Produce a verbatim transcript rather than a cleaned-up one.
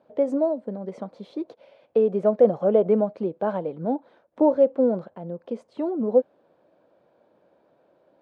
apaisement venant des scientifiques et des antennes relais démantelées parallèlement pour répondre à nos questions. Nous